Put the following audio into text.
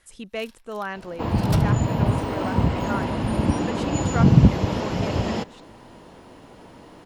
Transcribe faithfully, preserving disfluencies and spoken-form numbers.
He begged the landlady to look after those who were left behind, but she interrupted him before he had finished.